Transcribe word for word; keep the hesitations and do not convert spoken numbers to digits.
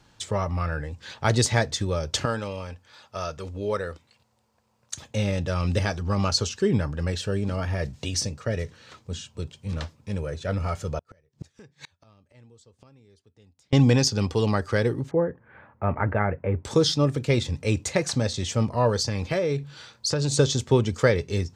fraud monitoring. I just had to uh, turn on uh, the water, and um, they had to run my social security number to make sure, you know, I had decent credit, which, which you know, anyways, y'all know how I feel about credit. um, and what's so funny is within ten minutes of them pulling my credit report, um, I got a push notification, a text message from Aura saying, hey, such and such has pulled your credit. Is